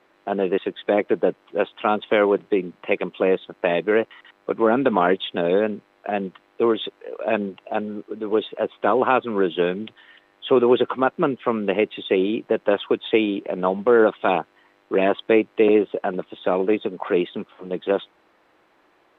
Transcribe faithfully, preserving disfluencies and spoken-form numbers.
and it is expected that this transfer would be taking place in February. But we're into March now, and, and there was and and there was it still hasn't resumed. So there was a commitment from the H S E that this would see a number of uh, respite days and the facilities increasing from the existing